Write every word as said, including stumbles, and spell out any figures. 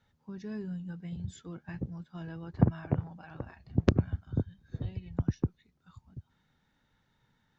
کجای دنیا به این سرعت مطالبات مردم رو برآورده میکنن آخه؟ خیلی ناشکرید به خدا.